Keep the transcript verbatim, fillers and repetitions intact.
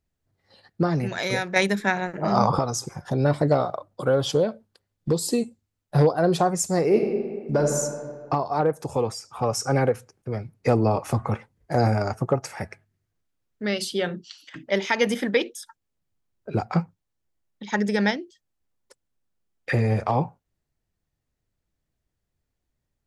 ما م- علينا. هي بعيدة فعلا اه. اه خلاص، خلينا حاجة قريبة شوية. بصي، هو انا مش عارف اسمها ايه بس. اه عرفته، خلاص خلاص انا عرفت تمام. يلا فكر، آه فكرت في حاجة. ماشي يلا. الحاجة دي في البيت؟ لا. الحاجة دي جماد؟ اه. آه.